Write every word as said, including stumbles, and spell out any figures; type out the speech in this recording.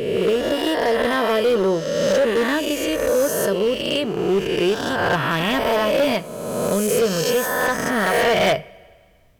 बेतुकी कल्पना वाले लोग जो बिना किसी ठोस सबूत के भूत प्रेत की कहानियां फैलाते हैं, उनसे मुझे सख्त नफरत है।